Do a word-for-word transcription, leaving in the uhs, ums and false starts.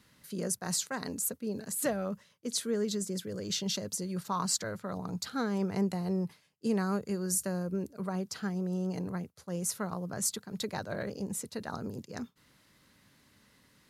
Fia's best friend, Sabina. So it's really just these relationships that you foster for a long time. And then, you know, it was the right timing and right place for all of us to come together in Citadella Media.